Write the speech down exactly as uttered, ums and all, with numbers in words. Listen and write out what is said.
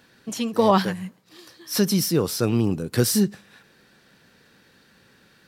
听过啊。设计是有生命的，可是